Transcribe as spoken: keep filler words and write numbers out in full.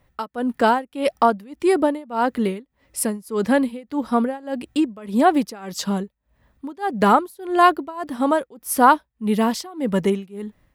अपन कारकेँ अद्वितीय बनेबाक लेल संशोधन हेतु हमरा लग ई बढ़िया विचार छल, मुदा दाम सुनलाक बाद हमर उत्साह निराशामे बदलि गेल।